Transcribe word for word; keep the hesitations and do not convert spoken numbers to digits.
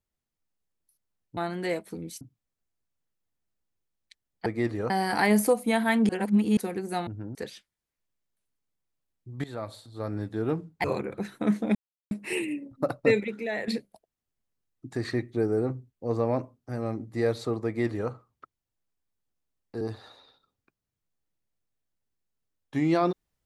Zamanında yapılmış. Geliyor. Ee, Ayasofya hangi tarafı ilk soruluk Hı hı. zamanıdır? Bizans zannediyorum. Doğru. Tebrikler. Teşekkür ederim. O zaman hemen diğer soru da geliyor. Ee, dünyanın